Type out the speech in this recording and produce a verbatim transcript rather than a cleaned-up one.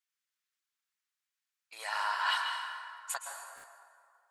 いやーさ